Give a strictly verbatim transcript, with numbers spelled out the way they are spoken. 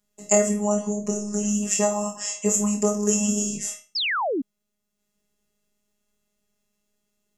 everyone who believes, y'all, if we believe.